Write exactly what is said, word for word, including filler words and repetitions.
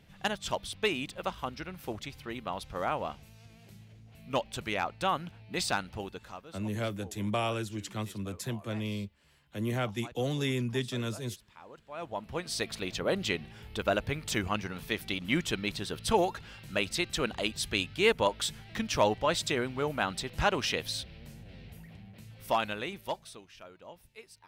and a top speed of one hundred forty-three miles per hour. Not to be outdone, Nissan pulled the covers. And you have the timbales, which comes from the timpani, and you have the only indigenous instrument powered by a one point six litre engine, developing two hundred fifty newton meters of torque, mated to an eight-speed gearbox controlled by steering wheel mounted paddle shifts. Finally, Vauxhall showed off its